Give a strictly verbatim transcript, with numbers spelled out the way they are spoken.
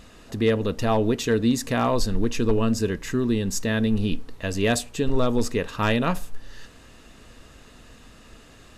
to be able to tell which are these cows and which are the ones that are truly in standing heat. As the estrogen levels get high enough,